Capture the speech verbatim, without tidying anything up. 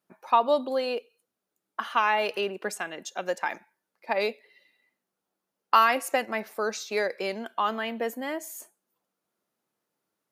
probably a high eighty percentage of the time. Okay. I spent my first year in online business